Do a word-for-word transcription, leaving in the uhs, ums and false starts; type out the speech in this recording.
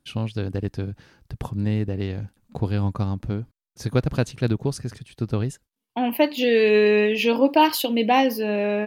change de, d'aller te, te promener, d'aller euh, courir encore un peu. C'est quoi ta pratique là de course ? Qu'est-ce que tu t'autorises ? En fait, je, je repars sur mes bases euh,